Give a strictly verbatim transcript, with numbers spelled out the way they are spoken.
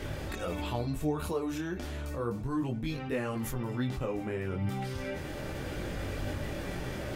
of home foreclosure or a brutal beatdown from a repo man.